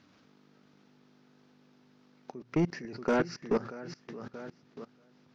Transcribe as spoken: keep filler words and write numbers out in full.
купить лекарства